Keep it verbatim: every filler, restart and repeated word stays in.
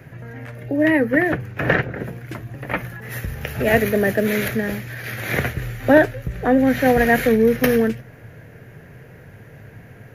What I rip? Yeah, I did the makeup names now. But I'm gonna show what I got for Rue twenty-one.